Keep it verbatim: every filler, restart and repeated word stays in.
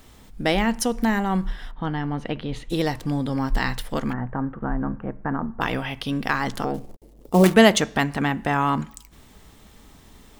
bejátszott nálam, hanem az egész életmódomat átformáltam tulajdonképpen a biohacking által. Ahogy belecsöppentem ebbe a